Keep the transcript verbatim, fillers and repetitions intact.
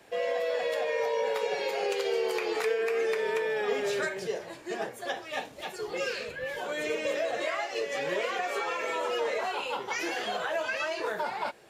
We tricked you. It's a weed. It's a weed. Weed. I don't blame her.